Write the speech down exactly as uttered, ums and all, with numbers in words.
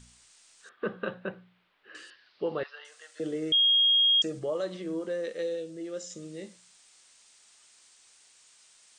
Pô, mas aí o Dembélé ser bola de ouro é, é meio assim, né?